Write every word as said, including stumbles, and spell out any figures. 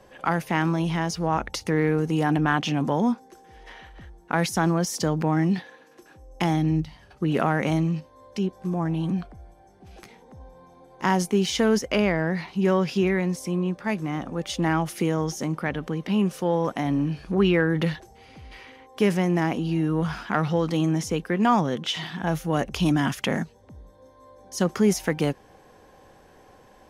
Our family has walked through the unimaginable. Our son was stillborn, and we are in deep mourning. As these shows air, you'll hear and see me pregnant, which now feels incredibly painful and weird, given that you are holding the sacred knowledge of what came after. So please forgive.